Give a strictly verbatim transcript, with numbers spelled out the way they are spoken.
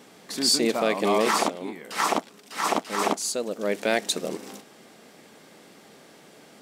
see if I can make some, and then sell it right back to them.